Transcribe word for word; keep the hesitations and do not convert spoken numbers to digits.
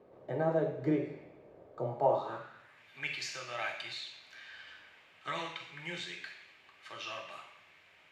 Another Greek composer, Mikis Theodorakis, wrote music for Zorba.